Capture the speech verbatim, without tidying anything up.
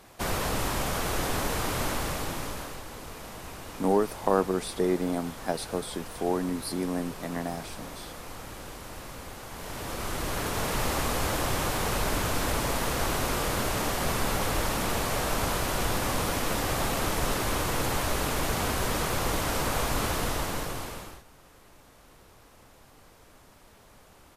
North Harbour Stadium has hosted four New Zealand internationals.